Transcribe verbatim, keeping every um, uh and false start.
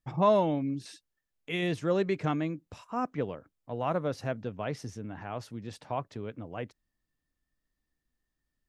homes is really becoming popular. A lot of us have devices in the house. We just talk to it and the lights